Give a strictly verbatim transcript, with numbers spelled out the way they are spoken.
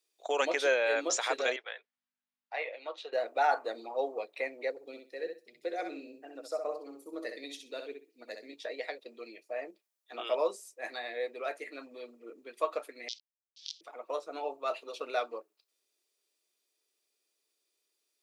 كوره الماتش كده الماتش مساحات ده غريبه يعني. اي الماتش ده بعد ما هو كان جاب الجون الثالث، الفرقه من نفسها خلاص المفروض ما تعتمدش مدرب، ما تعتمدش اي حاجه في الدنيا، فاهم؟ احنا خلاص احنا دلوقتي احنا بنفكر في النهائي، فاحنا خلاص هنقف بقى ال حداشر لاعب بره.